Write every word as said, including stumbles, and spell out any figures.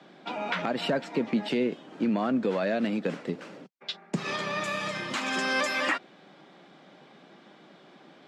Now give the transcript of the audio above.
हर शख्स के पीछे ईमान गवाया नहीं करते।